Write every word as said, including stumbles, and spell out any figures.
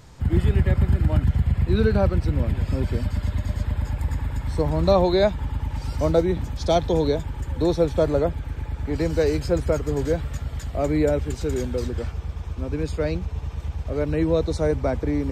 Usually it happens in one. Usually it happens in one. Yes. Okay. So Honda हो गया, Honda भी start तो हो गया, दो सेल्फ स्टार्ट लगा, K T M का एक सेल्फ स्टार्ट पे हो गया, अभी यार फिर से B M W का, nothing is trying, अगर नहीं हुआ तो शायद बैटरी